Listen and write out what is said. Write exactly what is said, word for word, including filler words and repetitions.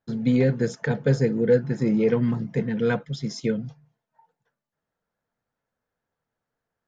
Sus vías de escape seguras decidieron mantener la posición.